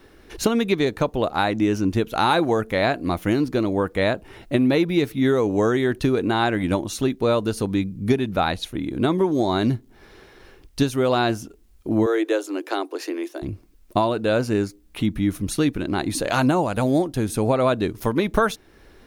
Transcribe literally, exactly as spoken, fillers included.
So let me give you a couple of ideas and tips I work at, and my friend's going to work at, and maybe if you're a worry or two at night or you don't sleep well, this will be good advice for you. Number one, just realize worry doesn't accomplish anything. All it does is keep you from sleeping at night. You say, I know, I don't want to, so what do I do? For me personally,